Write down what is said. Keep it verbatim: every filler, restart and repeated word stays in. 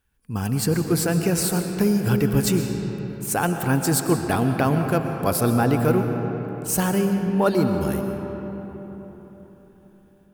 मानिसहरूको सङ्ख्या स्वात्तै घटेपछि San Francisco डाउनटाउनका पसल मालिकहरू साह्रै मलिन भए।